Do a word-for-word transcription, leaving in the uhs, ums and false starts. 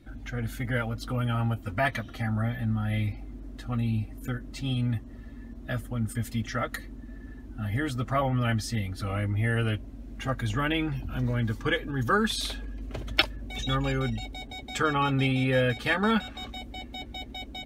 Try to figure out what's going on with the backup camera in my twenty thirteen F one fifty truck. Uh, here's the problem that I'm seeing. So I'm here, the truck is running. I'm going to put it in reverse, which normally would turn on the uh, camera.